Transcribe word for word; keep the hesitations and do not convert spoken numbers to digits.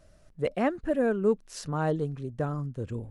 The emperor looked smilingly down the room.